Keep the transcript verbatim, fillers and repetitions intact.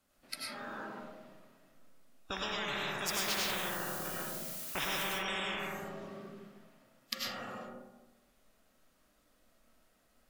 The Lord is my shepherd. I have no need.